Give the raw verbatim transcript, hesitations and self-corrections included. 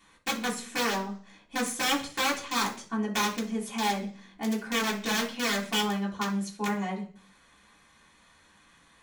It was Phil, his soft felt hat on the back of his head and the curl of dark hair falling upon his forehead.